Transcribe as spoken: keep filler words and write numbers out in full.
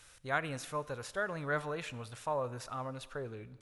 The audience felt that a startling revelation was to follow this ominous prelude.